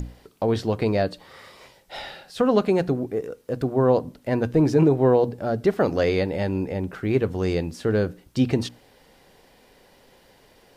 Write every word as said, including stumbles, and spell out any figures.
always looking at, sort of looking at the at the world and the things in the world uh, differently and, and, and creatively, and sort of deconstructing